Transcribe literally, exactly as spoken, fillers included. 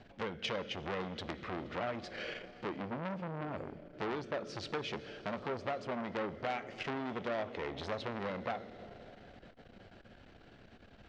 the Church of Rome to be proved right, but you never know. There is that suspicion. And of course that's when we go back through the Dark Ages, that's when we're going back